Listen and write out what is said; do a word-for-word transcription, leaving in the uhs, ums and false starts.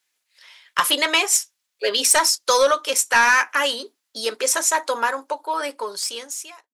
A fin de mes, revisas todo lo que está ahí y empiezas a tomar un poco de conciencia